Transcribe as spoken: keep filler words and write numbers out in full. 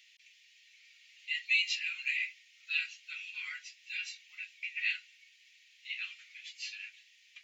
It means only that the heart does what it can, the alchemist said.